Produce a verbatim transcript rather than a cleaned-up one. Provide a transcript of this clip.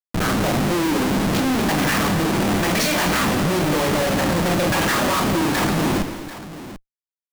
ของคุณที่มีปัญหาของคุณมันไม่ใช่ปัญหาของคุณโดยตรงแต่มันเป็นปัญหาว่าคุณกับคุณ